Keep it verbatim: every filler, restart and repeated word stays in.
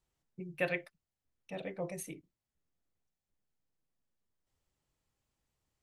Sí, qué rico, qué rico que sí.